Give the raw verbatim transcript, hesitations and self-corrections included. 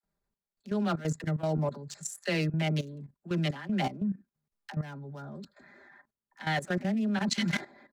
Your mother has been a role model to so many women and men around the world. Uh, so I can only imagine